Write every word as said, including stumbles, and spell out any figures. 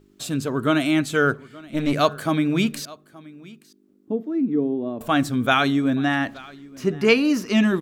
questions that we're going to answer in the upcoming weeks. Hopefully you'll uh, find some value in that. Today's interview